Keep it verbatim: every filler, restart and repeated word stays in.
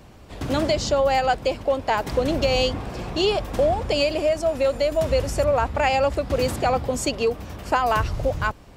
Não deixou ela ter contato com ninguém e ontem ele resolveu devolver o celular para ela, foi por isso que ela conseguiu falar com a